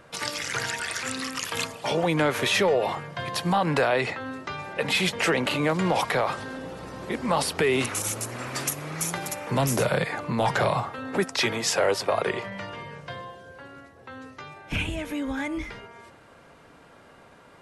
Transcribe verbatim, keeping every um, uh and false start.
All we know for sure, it's Monday, and she's drinking a mocha. It must be Monday Mocha with Ginny Sarasvati. Hey everyone.